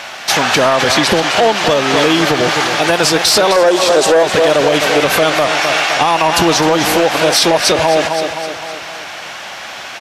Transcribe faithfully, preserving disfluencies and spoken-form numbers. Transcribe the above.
From Jarvis, he's done unbelievable, and then his acceleration as well to get away from the defender, and onto his right foot, and then slots it home.